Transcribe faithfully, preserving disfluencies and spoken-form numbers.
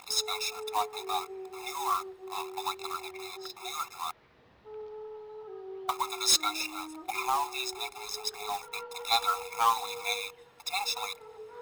discussion of talking about newer um, molecular inhibitors, newer drugs, with a discussion of how these mechanisms can all fit together and how we may potentially